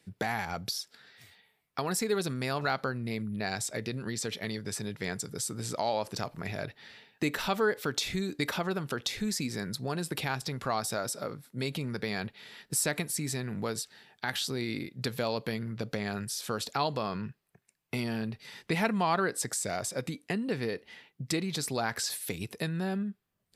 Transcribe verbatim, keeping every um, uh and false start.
Babs. I want to say there was a male rapper named Ness. I didn't research any of this in advance of this, so this is all off the top of my head. They cover it for two, they cover them for two seasons. One is the casting process of making the band. The second season was actually developing the band's first album, and they had moderate success. At the end of it, Diddy just lacks faith in them.